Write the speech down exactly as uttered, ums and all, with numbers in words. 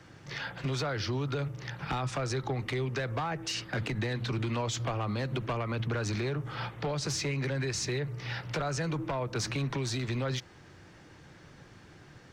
nos ajuda a fazer com que o debate aqui dentro do nosso parlamento, do parlamento brasileiro, possa se engrandecer, trazendo pautas que, inclusive, nós